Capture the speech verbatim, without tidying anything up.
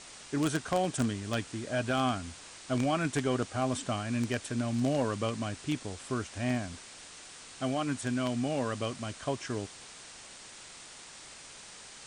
It was a call to me like the Adhan. I wanted to go to Palestine and get to know more about my people firsthand. I wanted to know more about my cultural